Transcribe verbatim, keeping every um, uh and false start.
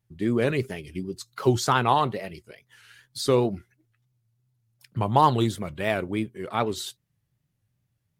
do anything, and he would co-sign on to anything. So my mom leaves my dad. We, I was